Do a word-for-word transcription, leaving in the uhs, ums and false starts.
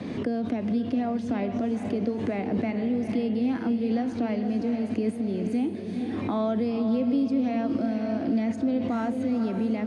Fabric है और side पर इसके दो पैनल यूज़ किए गए हैं। अम्ब्रेला स्टाइल में जो है इसके स्लीव्स हैं। और ये भी जो है नेक्स्ट मेरे पास ये भी लेफ्ट